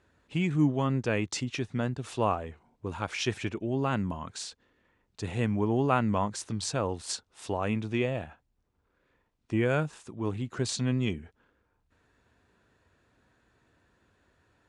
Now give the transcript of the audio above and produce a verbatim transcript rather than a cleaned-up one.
He who one day teacheth men to fly will have shifted all landmarks. To him will all landmarks themselves fly into the air. The earth will he christen anew,